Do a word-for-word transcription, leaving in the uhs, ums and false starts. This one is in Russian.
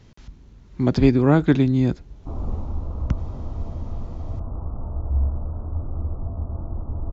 матвей дурак или нет?